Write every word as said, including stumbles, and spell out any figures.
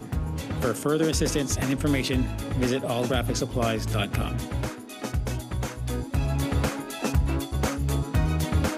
For further assistance and information, visit all graphic supplies dot com.